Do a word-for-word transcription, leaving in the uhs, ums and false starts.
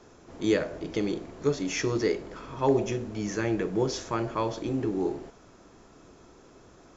ya, it can be, because it shows that how would you design the most fun house in the world.